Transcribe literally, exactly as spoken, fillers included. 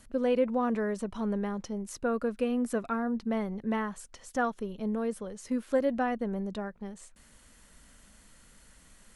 Belated wanderers upon the mountain spoke of gangs of armed men, masked, stealthy, and noiseless, who flitted by them in the darkness.